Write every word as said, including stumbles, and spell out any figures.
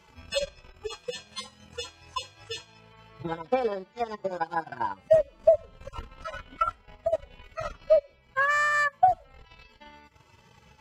Donatello insieme con la barra.